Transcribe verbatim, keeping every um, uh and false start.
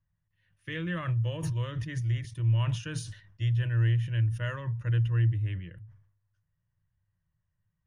Failure on both loyalties leads to monstrous degeneration in feral predatory behavior.